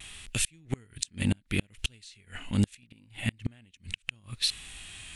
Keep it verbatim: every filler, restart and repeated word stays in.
A few words may not be out of place here on the feeding and management of dogs.